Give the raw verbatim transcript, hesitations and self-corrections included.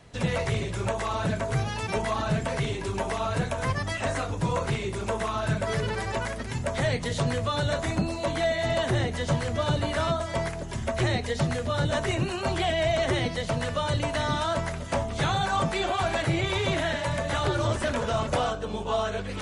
ईद मुबारक मुबारक ईद मुबारक है सबको ईद मुबारक है जश्न वाला दिन ये है जश्न वाली रात है जश्न वाला दिन ये है जश्न वाली रात यारों की हो रही है यारों से मुलाकात मुबारक